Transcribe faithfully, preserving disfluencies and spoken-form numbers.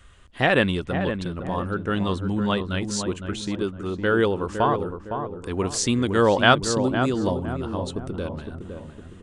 Had any of them Had looked in upon her during those moonlight nights which preceded the burial of her father, they would have seen the girl absolutely alone in the house with the dead man.